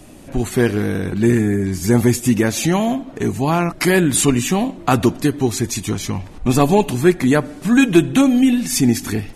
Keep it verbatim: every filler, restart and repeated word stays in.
pour faire les investigations et voir quelles solutions adopter pour cette situation. Nous avons trouvé qu'il y a plus de deux mille sinistrés.